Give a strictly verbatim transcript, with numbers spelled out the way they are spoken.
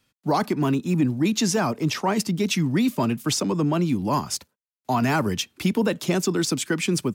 Rocket Money even reaches out and tries to get you refunded for some of the money you lost. On average, people that cancel their subscriptions with